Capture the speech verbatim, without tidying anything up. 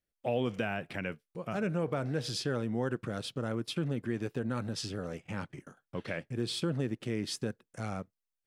all of that kind of... Well, uh, I don't know about necessarily more depressed, but I would certainly agree that they're not necessarily happier. Okay. It is certainly the case that uh,